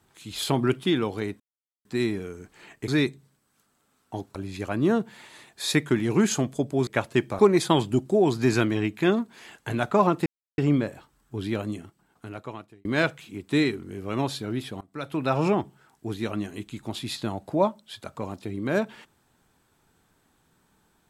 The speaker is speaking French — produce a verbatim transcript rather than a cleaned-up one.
qui semble-t-il aurait été euh, exercée par les Iraniens, c'est que les Russes ont proposé d'écarter par connaissance de cause des Américains un accord intérimaire aux Iraniens. Un accord intérimaire qui était mais vraiment servi sur un plateau d'argent aux Iraniens. Et qui consistait en quoi, cet accord intérimaire ?